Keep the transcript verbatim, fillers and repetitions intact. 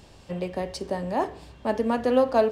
అండి ఖచ్చితంగా మధ్య మధ్యలో కలుపు